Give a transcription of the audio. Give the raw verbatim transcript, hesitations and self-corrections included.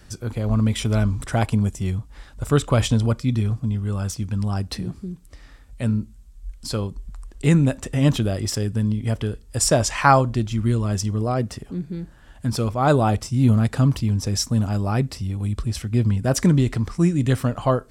Okay, I want to make sure that I'm tracking with you. The first question is, what do you do when you realize you've been lied to? Mm-hmm. And so in that, to answer that, you say, then you have to assess, how did you realize you were lied to? Mm-hmm. And so if I lie to you and I come to you and say, Selena, I lied to you, will you please forgive me? That's going to be a completely different heart